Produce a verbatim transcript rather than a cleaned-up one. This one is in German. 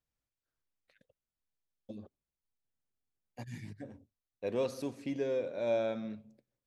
Ja, du hast so viele ähm,